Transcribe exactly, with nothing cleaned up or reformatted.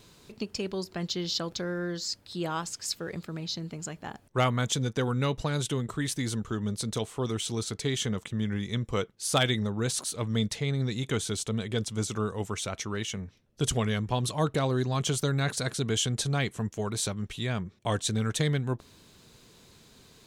Picnic tables, benches, shelters, kiosks for information, things like that. Rao mentioned that there were no plans to increase these improvements until further solicitation of community input, citing the risks of maintaining the ecosystem against visitor oversaturation. The twenty M Palms Art Gallery launches their next exhibition tonight from four to seven p.m. Arts and Entertainment